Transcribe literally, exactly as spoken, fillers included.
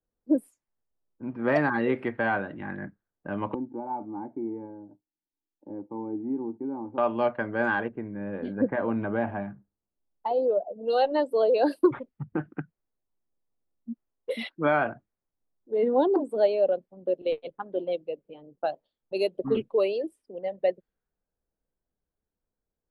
بس انت باين عليكي فعلا يعني. لما كنت بلعب معاكي آه، آه، فوازير وكده، ما شاء الله كان باين عليكي ان الذكاء والنباهة يعني. ايوه، من وانا صغيره. فعلا. من وانا صغيره، الحمد لله الحمد لله بجد يعني. ف بجد كل مم. كويس ونام بدري.